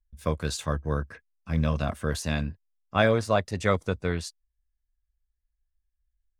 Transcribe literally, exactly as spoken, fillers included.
focused hard work. I know that firsthand. I always like to joke that there's